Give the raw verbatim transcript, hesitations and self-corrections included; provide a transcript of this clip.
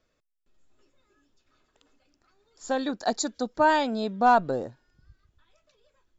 салют а че тупая ней бабы